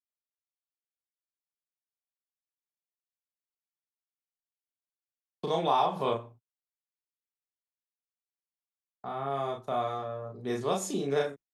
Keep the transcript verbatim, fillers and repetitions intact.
Tu não lava? Ah, tá. Mesmo assim, né?